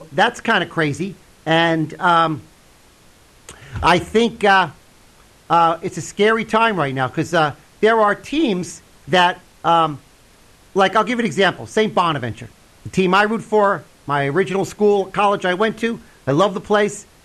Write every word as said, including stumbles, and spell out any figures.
that's kind of crazy. And um, I think uh, uh, it's a scary time right now because uh, there are teams that, um, like, I'll give you an example. Saint Bonaventure, the team I root for, my original school, college I went to. I love the place.